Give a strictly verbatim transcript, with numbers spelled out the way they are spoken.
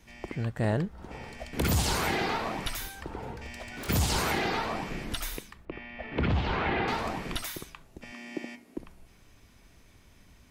Again.